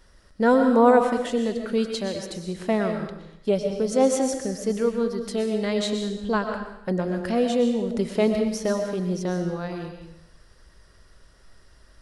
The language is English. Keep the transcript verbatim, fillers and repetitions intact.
No more affectionate creature is to be found, yet he possesses considerable determination and pluck, and on occasion will defend himself in his own way.